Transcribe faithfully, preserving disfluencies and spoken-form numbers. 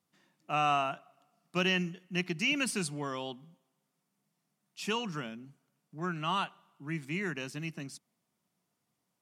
Uh, but in Nicodemus's world, children were not revered as anything.